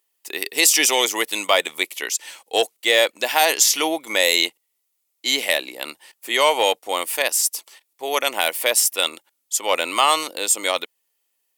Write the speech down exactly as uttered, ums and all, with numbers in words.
history is always written by the victors. Och eh, det här slog mig i helgen, för jag var på en fest. På den här festen så var det en man eh, som jag hade